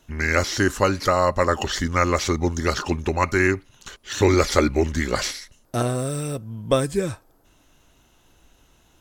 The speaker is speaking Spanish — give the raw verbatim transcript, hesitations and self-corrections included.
me hace falta para cocinar las albóndigas con tomate son las albóndigas. Ah, vaya.